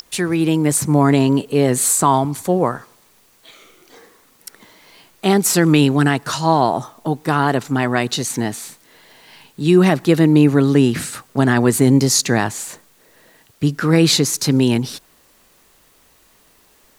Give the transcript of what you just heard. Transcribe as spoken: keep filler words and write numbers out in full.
Scripture reading this morning is Psalm four. Answer me when I call, O God of my righteousness. You have given me relief when I was in distress. Be gracious to me and